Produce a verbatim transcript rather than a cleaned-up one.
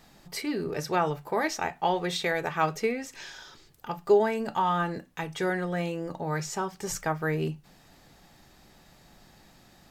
Two as well, of course. I always share the how-tos of going on a journaling or self-discovery